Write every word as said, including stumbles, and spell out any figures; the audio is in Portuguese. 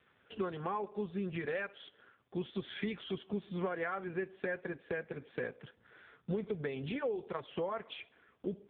do animal, custos indiretos, custos fixos, custos variáveis, etc, etc, etcétera. Muito bem. De outra sorte, o